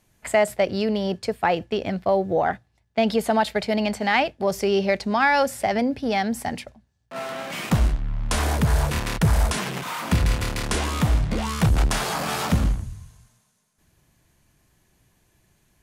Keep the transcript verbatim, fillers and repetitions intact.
access that you need to fight the info war. Thank you so much for tuning in tonight. We'll see you here tomorrow, seven p m Central.